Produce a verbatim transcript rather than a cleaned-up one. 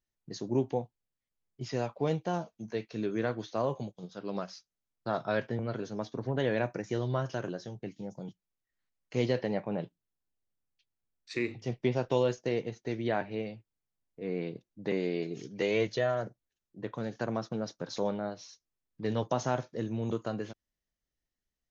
de su grupo, y se da cuenta de que le hubiera gustado como conocerlo más. O sea, haber tenido una relación más profunda y haber apreciado más la relación que él tenía con, que ella tenía con él. Sí. Se empieza todo este, este viaje eh, de, de ella, de conectar más con las personas, de no pasar el mundo tan